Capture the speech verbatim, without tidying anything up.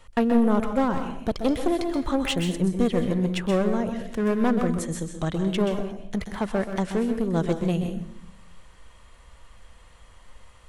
I know not why, but infinite compunctions embitter in mature life the remembrances of budding joy, and cover every beloved name.